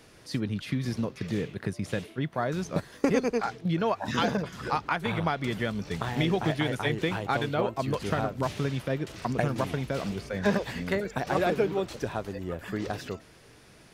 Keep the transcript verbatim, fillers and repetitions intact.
to, and he chooses not to do it because he said free prizes. Uh, him, I, you know, I, I, I think it might be a German thing. I, Mihawk was doing I, the same I, thing. I, I, I don't know. I'm not to trying have... to ruffle any feathers. I'm not trying to ruffle any feathers. I'm just saying. Okay, I, I, I don't want you to have any uh, free astral